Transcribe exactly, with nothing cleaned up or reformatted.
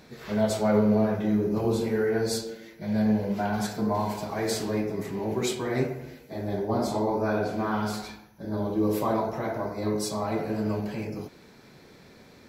And that's why we want to do those areas, and then we'll mask them off to isolate them from overspray. And then once all of that is masked, and then we'll do a final prep on the outside, and then they'll paint them.